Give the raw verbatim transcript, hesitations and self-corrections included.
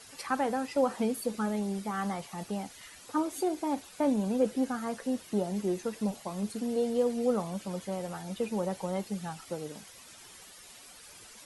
茶百道是我很喜欢的一家奶茶店，他们现在在你那个地方还可以点，比如说什么黄金椰椰乌龙什么之类的嘛，这是我在国内经常喝的东西。